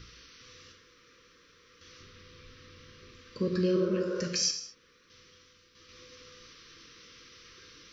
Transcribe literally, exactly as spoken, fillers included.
Кот Леопольд такси.